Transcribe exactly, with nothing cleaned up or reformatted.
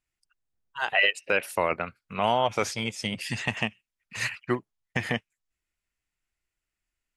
Ah, essa é foda. Nossa, sim, sim. Ju-